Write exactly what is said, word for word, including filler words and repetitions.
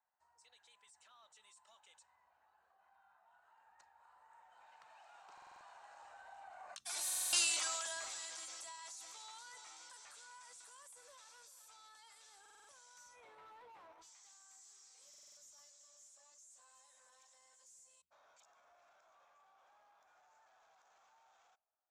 He's going to keep his cards in his pocket.